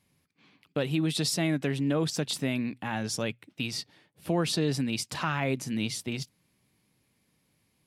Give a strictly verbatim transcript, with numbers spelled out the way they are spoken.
But he was just saying that there's no such thing as like these forces and these tides and these these